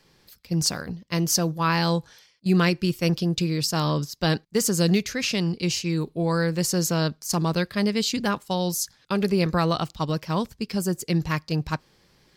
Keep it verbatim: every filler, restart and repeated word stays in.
concern. And so while you might be thinking to yourselves, but this is a nutrition issue or this is a some other kind of issue that falls under the umbrella of public health because it's impacting pop-